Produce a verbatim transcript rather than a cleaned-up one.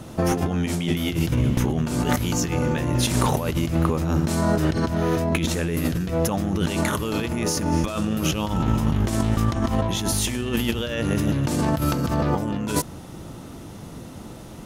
Pour m'humilier, pour me briser, mais tu croyais quoi? Que j'allais m'étendre et crever, c'est pas mon genre. Je survivrai, on ne